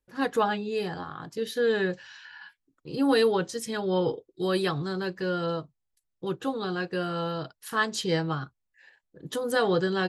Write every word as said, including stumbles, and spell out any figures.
太专业了，就是因为我之前我我养的那个，我种了那个番茄嘛，种在我的那